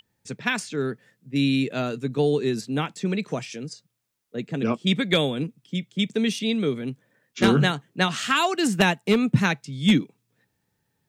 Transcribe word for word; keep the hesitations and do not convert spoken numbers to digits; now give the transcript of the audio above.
As a pastor, the uh, the goal is not too many questions, like kind of yep. keep it going, keep keep the machine moving. Sure. Now, now, now, how does that impact you?